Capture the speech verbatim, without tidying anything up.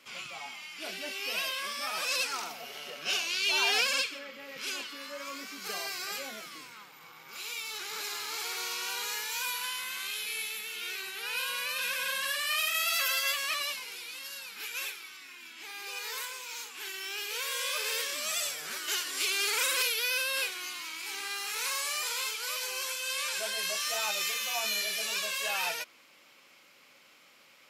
야, 됐어. 야, 야, ti vedere, ti faccio vedere come si gioca. Date il doppiato, che donne che date il doppiato.